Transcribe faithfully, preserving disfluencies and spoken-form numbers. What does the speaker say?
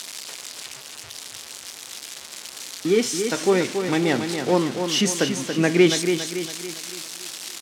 Есть, Есть такой, такой момент, момент. Он, он чисто, чисто на греческий.